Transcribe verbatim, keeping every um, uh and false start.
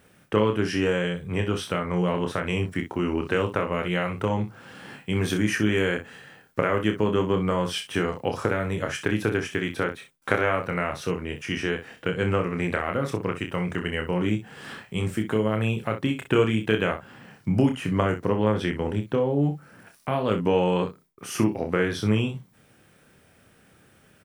To, že nedostanú alebo sa neinfikujú delta variantom, im zvyšuje pravdepodobnosť ochrany až tridsať až štyridsať krát násobne. Čiže to je enormný náraz oproti tomu, keby neboli infikovaní. A tí, ktorí teda buď majú problém s imunitou, alebo sú obézni,